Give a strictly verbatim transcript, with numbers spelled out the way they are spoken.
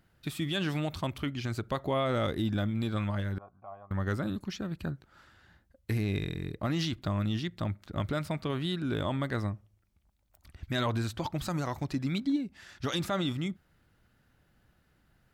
Tu suis, viens, je vous montre un truc, je ne sais pas quoi. Et il l'a amené dans le, mari- derrière le magasin, il est couché avec elle. Et en Égypte, hein, en Égypte, en, en plein centre-ville, en magasin. Mais alors, des histoires comme ça, mais raconter des milliers. Genre, une femme est venue.